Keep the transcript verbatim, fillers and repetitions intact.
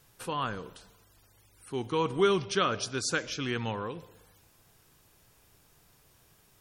defiled. For God will judge the sexually immoral,